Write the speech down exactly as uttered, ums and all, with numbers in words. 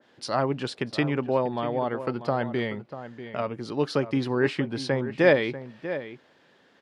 So I would just continue to boil my water for the time being, uh, because it looks like these were issued the same day.